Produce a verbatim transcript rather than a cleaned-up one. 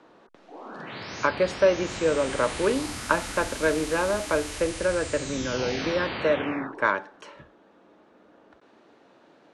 Aquesta edició del recull ha estat revisada pel Centre de Terminologia TermCat.